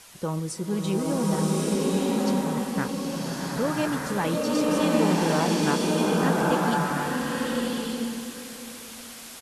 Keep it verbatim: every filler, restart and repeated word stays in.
と結ぶ重要な道だった。峠道は一車線道ではあるが、比較的